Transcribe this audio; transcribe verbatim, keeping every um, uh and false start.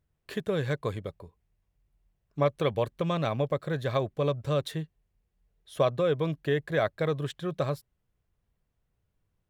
ଦୁଃଖିତ ଏହା କହିବାକୁ, ମାତ୍ର ବର୍ତ୍ତମାନ ଆମ ପାଖରେ ଯାହା ଉପଲବ୍ଧ ଅଛି, ସ୍ୱାଦ ଏବଂ କେକ୍‌ରେ ଆକାର ଦୃଷ୍ଟିରୁ ତାହା